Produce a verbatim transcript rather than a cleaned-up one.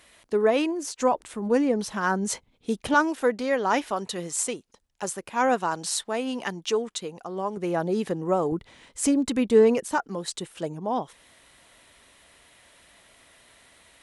The reins dropped from William's hands. He clung for dear life onto his seat, as the caravan, swaying and jolting along the uneven road, seemed to be doing its utmost to fling him off.